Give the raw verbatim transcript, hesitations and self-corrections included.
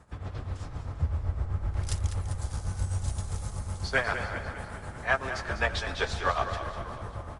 Sam, Emily's connection just dropped.